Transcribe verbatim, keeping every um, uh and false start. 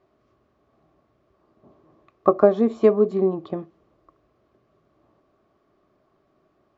покажи все будильники